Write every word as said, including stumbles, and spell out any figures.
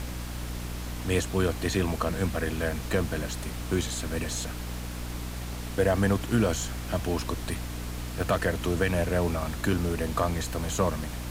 Mies pujotti silmukan ympärilleen kömpelösti pyisessä vedessä. Vedä minut ylös, hän puuskutti ja takertui veneen reunaan kylmyyden kangistamin sormin.